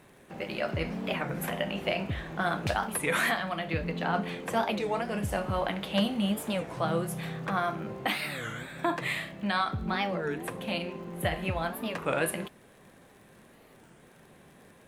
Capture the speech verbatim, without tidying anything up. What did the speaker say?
video. They, they haven't said anything, um, but obviously I want to do a good job. So I do want to go to Soho, and Kane needs new clothes. Um, not my words. Kane said he wants new clothes, and